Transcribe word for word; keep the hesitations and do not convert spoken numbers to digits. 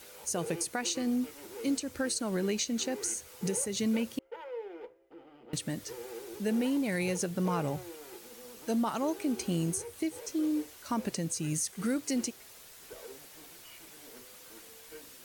self-expression, interpersonal relationships, decision-making, management. The main areas of the model. The model contains fifteen competencies grouped into